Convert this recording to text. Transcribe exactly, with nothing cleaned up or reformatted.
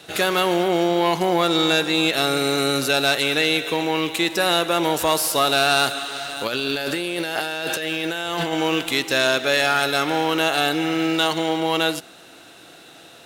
كَمًا وَهُوَ الَّذِي أَنزَلَ إِلَيْكُمُ الْكِتَابَ مُفَصَّلًا وَالَّذِينَ آتَيْنَاهُمُ الْكِتَابَ يَعْلَمُونَ أَنَّهُ مُنَزَّلٌ